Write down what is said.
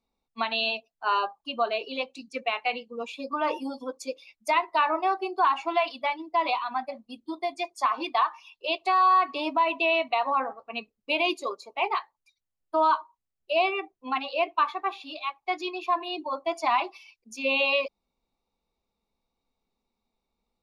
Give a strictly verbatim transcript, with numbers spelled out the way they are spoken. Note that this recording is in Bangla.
মানে কি বলে ইলেকট্রিক যে ব্যাটারি গুলো সেগুলো ইউজ হচ্ছে, যার কারণেও কিন্তু আসলে ইদানিংকালে আমাদের বিদ্যুতের যে চাহিদা এটা ডে বাই ডে ব্যবহার মানে বেড়েই চলছে, তাই না? তো এর মানে এর পাশাপাশি একটা জিনিস আমি বলতে চাই যে